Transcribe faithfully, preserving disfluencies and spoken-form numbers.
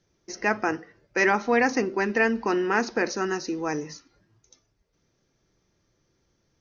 Escapan, pero afuera se encuentran con más personas iguales.